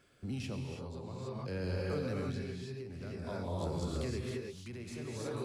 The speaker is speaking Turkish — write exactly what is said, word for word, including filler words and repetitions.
İnşallah o zaman ee, önlememizi yeniden almamız gerekir. Bireysel olarak